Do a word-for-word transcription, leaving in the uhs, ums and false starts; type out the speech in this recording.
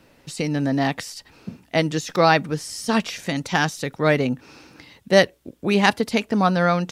scene than the next, and described with such fantastic writing that we have to take them on their own